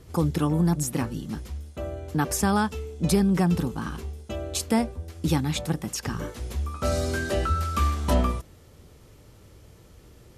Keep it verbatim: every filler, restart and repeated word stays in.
Kontrolu nad zdravím. Napsala Jen Gandrová. Čte Jana Štvrtecká.